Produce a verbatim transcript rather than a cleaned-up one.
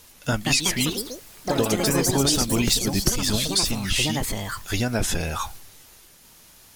Un biscuit, dans le ténébreux symbolisme des prisons, signifie rien à faire.